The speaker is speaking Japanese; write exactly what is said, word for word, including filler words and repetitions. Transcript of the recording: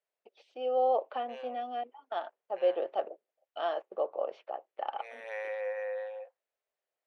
歴史を感じうん。ながら食べうん。る食べがすごく美味しかった。へえ。